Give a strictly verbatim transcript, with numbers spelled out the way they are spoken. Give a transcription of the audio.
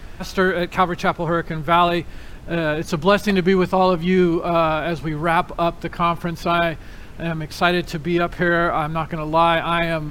Pastor at Calvary Chapel Hurricane Valley. Uh, it's a blessing to be with all of you uh, as we wrap up the conference. I am excited to be up here. I'm not going to lie, I am